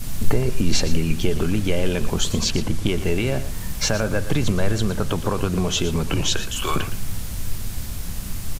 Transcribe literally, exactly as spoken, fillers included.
Η εισαγγελική εντολή για έλεγχο στην σχετική εταιρεία σαράντα τρεις μέρες μετά το πρώτο δημοσίευμα του Inside Story.